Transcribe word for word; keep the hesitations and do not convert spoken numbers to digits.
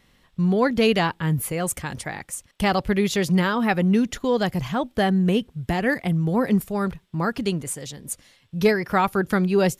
More data on sales contracts. Cattle producers now have a new tool that could help them make better and more informed marketing decisions. Gary Crawford from U S